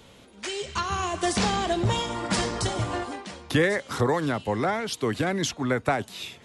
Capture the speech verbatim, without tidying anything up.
Και χρόνια πολλά στο Γιάννη Σκουλετάκη.